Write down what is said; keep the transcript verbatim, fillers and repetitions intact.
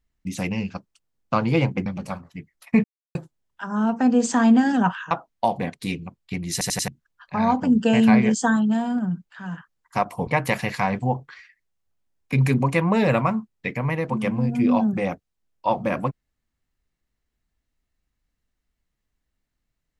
ดีไซเนอร์ครับตอนนี้ก็ยังเป็นงานประจำอยู่อ๋อเป็นดีไซเนอร์เหรอคะครับออกแบบเกมครับเกมดีไซน์อ๋ออ่าผมเป็นเกมคล้ายๆกับดีไซเนอร์ค่ะครับผมก็จะคล้ายๆพวกกึ่งกึ่งโปรแกรมเมอร์ละมั้งแต่ก็ไม่ได้โปอืรแกรมเมอร์คือออกแบมบออกแบบว่า